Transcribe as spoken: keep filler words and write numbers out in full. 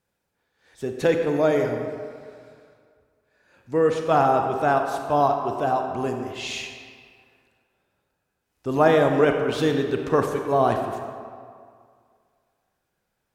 said, take a lamb, verse five, without spot, without blemish. The lamb represented the perfect life of